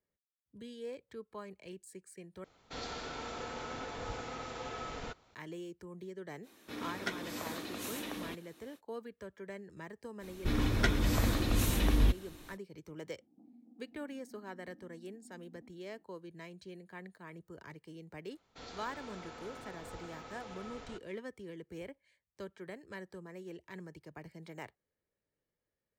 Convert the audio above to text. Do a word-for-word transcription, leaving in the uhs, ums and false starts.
B A two point eight சிக்ஸின் அலையை தூண்டியதுடன் ஆறு மாத காலத்திற்குள் மாநிலத்தில் கோவிட் தொற்றுடன் மருத்துவமனையில் அதிகரித்துள்ளது. விக்டோரிய சுகாதாரத்துறையின் சமீபத்திய கோவிட் நைன்டீன் கண்காணிப்பு அறிக்கையின்படி வாரம் ஒன்றுக்கு சராசரியாக முன்னூற்றி எழுபத்தி ஏழு பேர் தொற்றுடன் மருத்துவமனையில் அனுமதிக்கப்படுகின்றனர்.